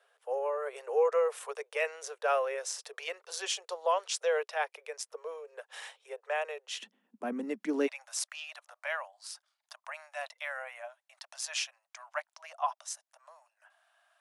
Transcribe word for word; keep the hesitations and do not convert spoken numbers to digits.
For in order for the Gens of Dalius to be in position to launch their attack against the moon, he had managed, by manipulating the speed of the barrels, to bring that area into position directly opposite the moon.